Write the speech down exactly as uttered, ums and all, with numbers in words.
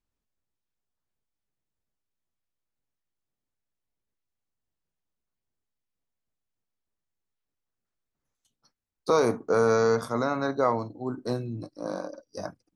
طيب، آه خلينا نرجع ونقول إن آه يعني